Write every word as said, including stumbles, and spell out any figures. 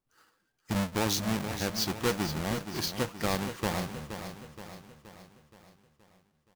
In Bosnien-Herzegowina ist doch gar nicht vorhanden.